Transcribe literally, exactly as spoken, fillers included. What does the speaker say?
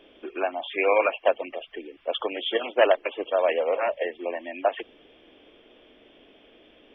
la nació, l'Estat on estigui. Les condicions de la classe treballadora és l'element bàsic